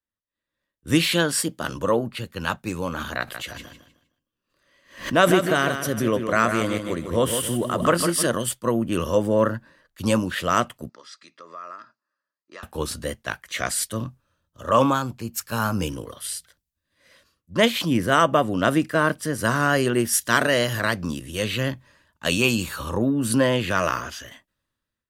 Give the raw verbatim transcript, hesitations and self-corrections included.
Vyšel si pan Brouček na pivo na Hradčany. Na vikárce bylo právě několik hostů a brzy se rozproudil hovor, k němu Šládku poskytovala, jako zde tak často, romantická minulost. Dnešní zábavu na vikárce zahájily staré hradní věže a jejich hrůzné žaláře.